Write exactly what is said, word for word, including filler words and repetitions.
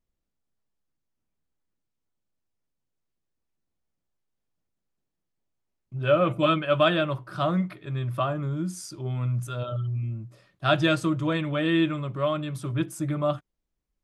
Ja, vor allem, er war ja noch krank in den Finals und ähm, da hat ja so Dwayne Wade und LeBron, die haben so Witze gemacht.